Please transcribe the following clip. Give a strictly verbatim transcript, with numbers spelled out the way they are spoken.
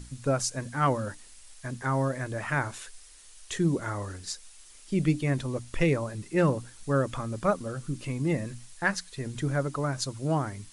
thus an hour, an hour and a half, two hours. He began to look pale and ill, whereupon the butler, who came in, asked him to have a glass of wine,